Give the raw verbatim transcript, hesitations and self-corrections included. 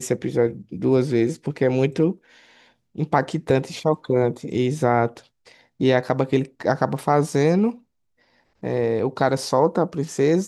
esse episódio duas vezes, porque é muito impactante e chocante. Exato. E acaba que ele acaba fazendo, é, o cara solta a princesa